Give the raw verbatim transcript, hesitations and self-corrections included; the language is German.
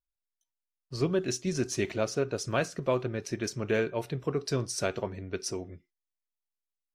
Somit ist diese C-Klasse das meistgebaute Mercedes-Modell auf den Produktionszeitraum hin bezogen.